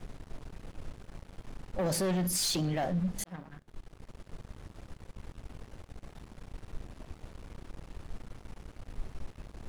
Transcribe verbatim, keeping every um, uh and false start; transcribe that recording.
我是新人，这样吗？